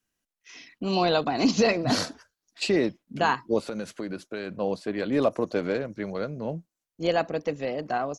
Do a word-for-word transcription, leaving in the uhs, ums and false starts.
Nu mă uit la bani, exact, da. Ce da. o să ne spui despre nouă serial? E la ProTV, în primul rând, nu? E la ProTV, da, o